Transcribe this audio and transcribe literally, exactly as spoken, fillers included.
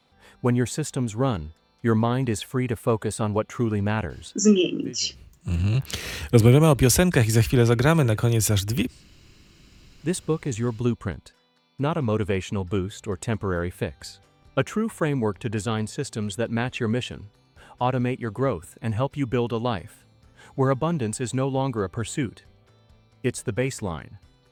When your systems run, your mind is free to focus on what truly matters. Zmienić. Mhm. Rozmawiamy o piosenkach i za chwilę zagramy na koniec aż dwie. This book is your blueprint, not a motivational boost or temporary fix. A true framework to design systems that match your mission, automate your growth, and help you build a life where abundance is no longer a pursuit. It's the baseline.